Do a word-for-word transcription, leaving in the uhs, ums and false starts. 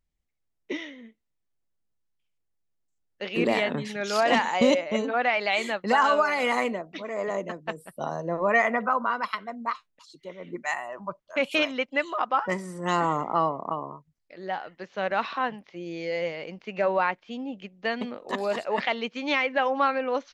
غير لا يعني انه مفيش. الورق الورق العنب لا هو ورق بقى العنب، ورق العنب بس. آه، لو ورق عنب بقى ومعاه حمام محشي كمان بيبقى متعب شوية. الاتنين مع بعض. بس اه اه اه لا بصراحة انتي انتي جوعتيني جدا و- وخليتيني عايزة اقوم اعمل وصفة